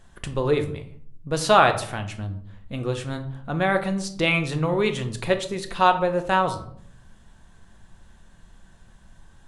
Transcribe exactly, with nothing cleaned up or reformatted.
to believe me. Besides Frenchmen, Englishmen, Americans, Danes, and Norwegians catch these cod by the thousand.